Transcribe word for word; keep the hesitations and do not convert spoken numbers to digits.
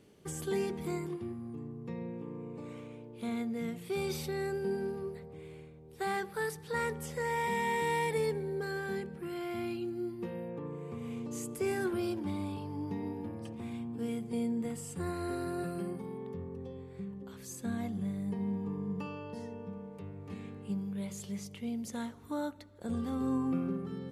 Sleeping, and a vision that was planted in my brain still remains within the sound of silence. In restless dreams I walked alone.